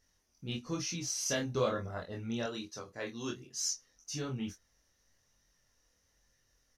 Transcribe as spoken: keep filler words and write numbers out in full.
Mi kuŝis sendorma en mia lito kaj ludis. Tion mi